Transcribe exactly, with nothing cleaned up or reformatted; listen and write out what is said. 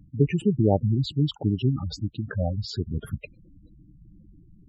بہٕ چھُس نہٕ بیابانس منٛز کُنہِ جایہِ آسنہٕ کہِ خیالس سۭتۍ مُتفق